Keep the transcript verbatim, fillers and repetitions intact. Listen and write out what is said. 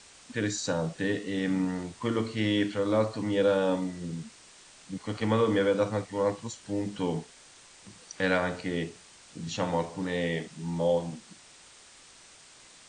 interessante. E mh, quello che fra l'altro mi era, mh, in qualche modo mi aveva dato anche un altro spunto era anche, diciamo, alcune mo-